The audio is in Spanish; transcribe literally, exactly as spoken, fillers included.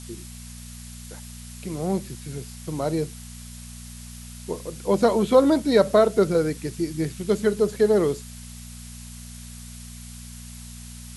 Sí. Es que no, sí, sí, sí, son varias. O, o sea, usualmente y aparte, o sea, de que si disfruto ciertos géneros,